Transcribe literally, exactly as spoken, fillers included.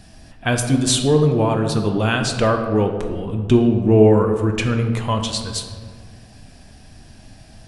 As through the swirling waters of the last dark whirlpool, a dull roar of returning consciousness